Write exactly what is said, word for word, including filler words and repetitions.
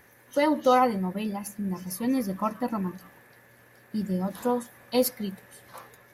Fue autora de novelas y narraciones de corte romántico y de otros escritos.